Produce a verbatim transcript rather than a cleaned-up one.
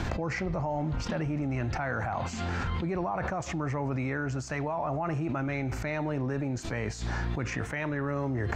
portion of the home instead of heating the entire house. We get a lot of customers over the years that say, well, I want to heat my main family living space, which your family room, your